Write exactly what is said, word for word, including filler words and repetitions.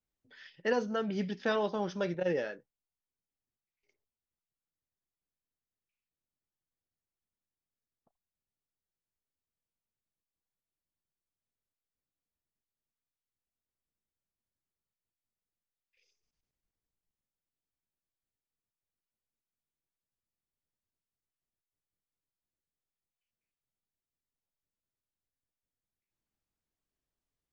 En azından bir hibrit falan olsa hoşuma gider yani.